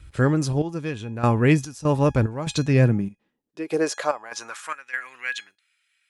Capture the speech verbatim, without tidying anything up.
Furman's whole division now raised itself up and rushed at the enemy. Dick and his comrades in the front of their own regiment.